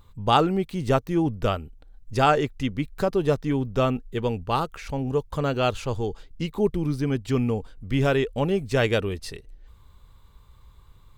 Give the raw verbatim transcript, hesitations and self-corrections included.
বাল্মীকি জাতীয় উদ্যান, যা একটি বিখ্যাত জাতীয় উদ্যান এবং বাঘ সংরক্ষণাগার সহ ইকো ট্যুরিজমের জন্য বিহারে অনেক জায়গা রয়েছে।